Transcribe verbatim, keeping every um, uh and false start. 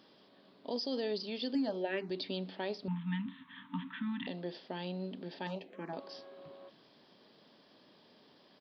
Also, there is usually a lag between price movements of crude and refined refined products.